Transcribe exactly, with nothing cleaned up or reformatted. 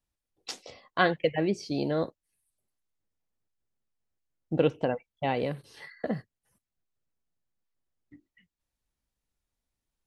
Anche da vicino, brutta la vecchiaia.